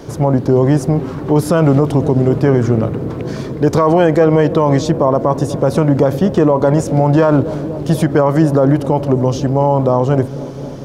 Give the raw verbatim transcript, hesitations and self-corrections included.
du terrorisme au sein de notre communauté régionale. Les travaux ont également été enrichis par la participation du GAFI, qui est l'organisme mondial qui supervise la lutte contre le blanchiment d'argent.